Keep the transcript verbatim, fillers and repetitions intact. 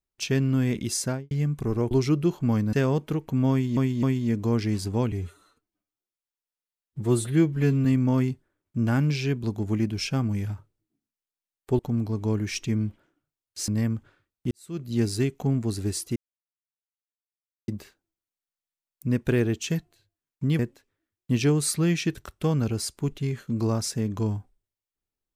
Ченно е Исаием пророк, ложу дух мой на те, отрок мой, мой, мой его же изволих. Возлюбленный мой, нан же благоволи душа моя. Полком глаголющим с ним и суд языком возвести. Не преречет, ни вет, ниже услышит, кто на распутьях гласа его.